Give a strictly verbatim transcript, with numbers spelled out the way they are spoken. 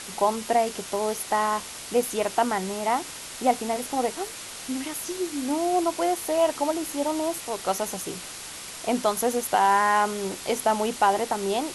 tu contra y que todo está de cierta manera y al final es como de, ¡ah! No era así, no, no puede ser, ¿cómo le hicieron esto? Cosas así. Entonces está, está muy padre también